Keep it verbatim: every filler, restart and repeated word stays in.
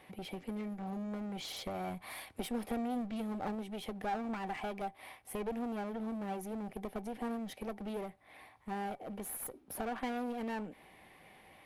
شايفين ان هم مش مش مهتمين بيهم او مش بيشجعوهم على حاجه، سايبينهم يعملوا اللي هم عايزينه كده، فدي فعلا مشكله كبيره. آه بس بصراحه يعني انا